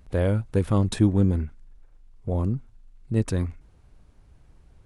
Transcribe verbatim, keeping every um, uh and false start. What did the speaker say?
There they found two women. One knitting.